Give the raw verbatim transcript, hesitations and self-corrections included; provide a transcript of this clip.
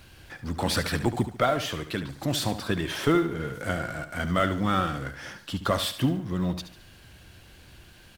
Vous consacrez beaucoup de pages sur lesquelles vous concentrez les feux, euh, un, un malouin euh, qui casse tout, volontiers.